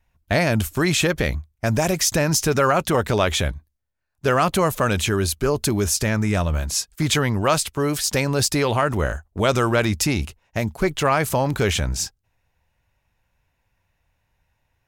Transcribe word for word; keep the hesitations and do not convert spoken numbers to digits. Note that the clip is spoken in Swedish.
And free shipping, and that extends to their outdoor collection. Their outdoor furniture is built to withstand the elements, featuring rust-proof stainless steel hardware, weather-ready teak, and quick-dry foam cushions.